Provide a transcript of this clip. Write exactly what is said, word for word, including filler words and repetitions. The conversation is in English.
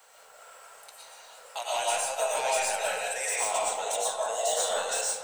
Unless otherwise noted, these hospitals are full service